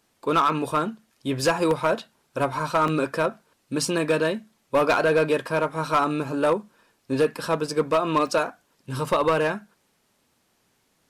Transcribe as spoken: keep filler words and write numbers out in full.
قناع مخان يبزح يوحد ربحها أم مكاب مسنا جداي واقع دقا غير كربحها أم محلو نذك خابز قباء مقطع نخف أباريا